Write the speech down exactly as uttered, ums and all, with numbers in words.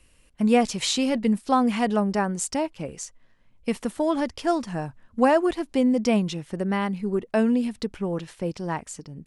And yet if she had been flung headlong down the staircase, if the fall had killed her, where would have been the danger for the man who would only have deplored a fatal accident?